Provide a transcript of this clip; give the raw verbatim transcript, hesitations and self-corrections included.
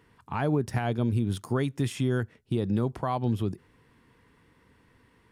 I would tag him. He was great this year. He had no problems with